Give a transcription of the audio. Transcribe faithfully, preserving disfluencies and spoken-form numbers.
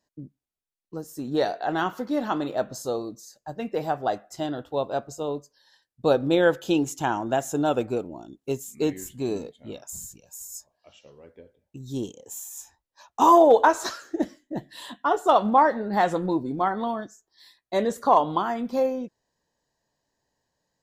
let's see. Yeah. And I forget how many episodes. I think they have like ten or twelve episodes, but Mayor of Kingstown, that's another good one. It's, Mayor's it's good. Kingstown. Yes. Yes. I shall write that down. Yes. Oh, I saw, I saw Martin has a movie, Martin Lawrence, and it's called Mind Cave.